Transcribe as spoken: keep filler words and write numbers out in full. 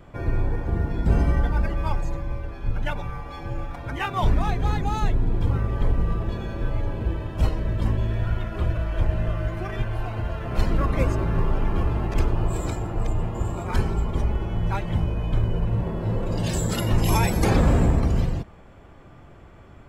Chiamate in forza! Andiamo! Andiamo! Vai, vai, vai! Rocchesi! Avanti! Taglia! Vai!